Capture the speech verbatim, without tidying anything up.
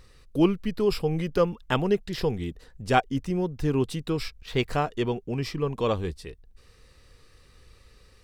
কল্পিত সঙ্গীতম এমন একটি সঙ্গীত, যা ইতিমধ্যে রচিত, শেখা এবং অনুশীলন করা হয়েছে।